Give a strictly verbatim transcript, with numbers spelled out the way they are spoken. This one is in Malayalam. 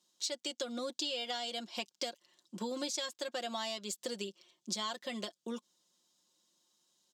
ലക്ഷത്തി തൊണ്ണൂറ്റിയേഴായിരം ഹെക്ടർ ഭൂമിശാസ്ത്രപരമായ വിസ്തൃതി ജാർഖണ്ഡ് ഉൾ